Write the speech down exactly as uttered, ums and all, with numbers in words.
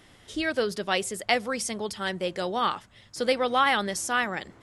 hear those devices every single time they go off. So they rely on this siren.